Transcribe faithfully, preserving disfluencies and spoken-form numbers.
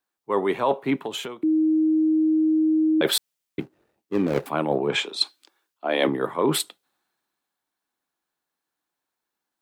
where we help people show life in their final wishes. I am your host,